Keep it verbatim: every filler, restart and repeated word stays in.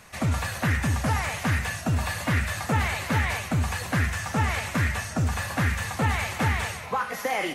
Rock steady.